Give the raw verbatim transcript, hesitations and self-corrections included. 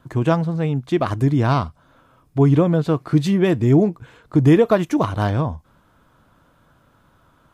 교장 선생님 집 아들이야. 뭐 이러면서 그 집의 내용, 그 내력까지 쭉 알아요.